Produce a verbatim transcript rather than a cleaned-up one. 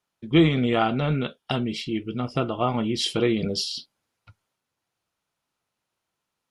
Deg wayen yeɛnan amek yebna talɣa i yisefra-ines.